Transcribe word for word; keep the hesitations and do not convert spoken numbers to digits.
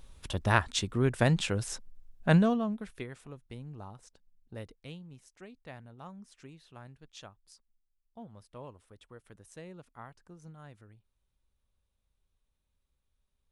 After that she grew adventurous, and no longer fearful of being lost, led Amy straight down a long street lined with shops, almost all of which were for the sale of articles in ivory.